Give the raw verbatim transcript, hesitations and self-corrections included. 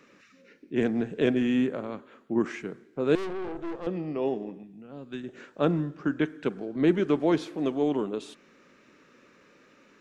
in any uh, worship. They were the unknown, uh, the unpredictable, maybe the voice from the wilderness.